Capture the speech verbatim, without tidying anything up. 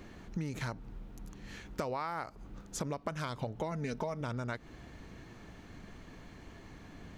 มีครับแต่ว่าสำหรับปัญหาของก้อนเนื้อก้อนนั้นนะ